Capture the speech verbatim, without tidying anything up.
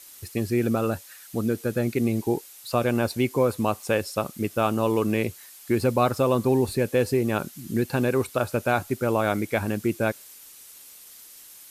pistin silmälle, mutta nyt etenkin niin kuin sarjan näissä vikoismatseissa, mitä on ollut, niin kyllä se Barsalla on tullut sieltä esiin, ja nyt hän edustaa sitä tähtipelaajaa, mikä hänen pitää.